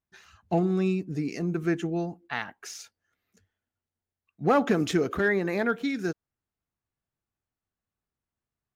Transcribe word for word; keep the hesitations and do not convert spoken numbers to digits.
only the individual acts. Welcome to Aquarian Anarchy. The